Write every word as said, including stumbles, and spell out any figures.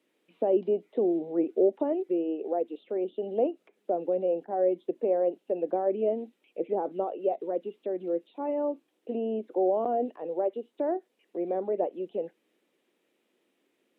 decided to reopen the registration link. So I'm going to encourage the parents and the guardians, if you have not yet registered your child, please go on and register. Remember that you can